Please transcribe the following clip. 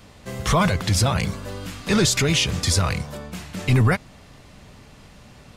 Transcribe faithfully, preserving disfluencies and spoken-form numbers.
product design, illustration design, interact